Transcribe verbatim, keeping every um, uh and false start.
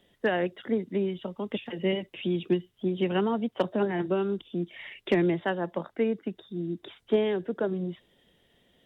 avec toutes les, les chansons que je faisais. Puis je me suis dit, j'ai vraiment envie de sortir un album qui, qui a un message à porter, tu sais, qui, qui se tient un peu comme une